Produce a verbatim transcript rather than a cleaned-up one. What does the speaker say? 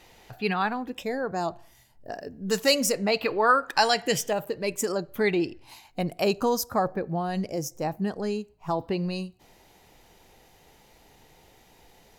You know, I don't care about uh, the things that make it work. I like the stuff that makes it look pretty. And Akel's Carpet One is definitely helping me.